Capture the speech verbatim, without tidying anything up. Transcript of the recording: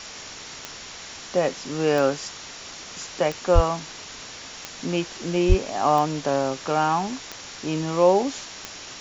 that will stagger neatly on the ground in rows